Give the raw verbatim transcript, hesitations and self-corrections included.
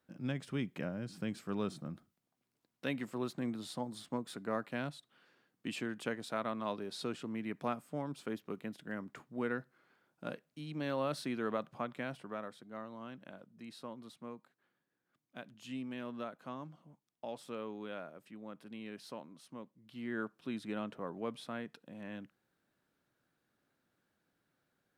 next week, guys. Thanks for listening. Thank you for listening to the Salt and Smoke Cigar Cast. Be sure to check us out on all the social media platforms, Facebook, Instagram, Twitter. Uh, email us either about the podcast or about our cigar line at the salt and smoke at gmail dot com. Also, uh, if you want any Salt and Smoke gear, please get onto our website and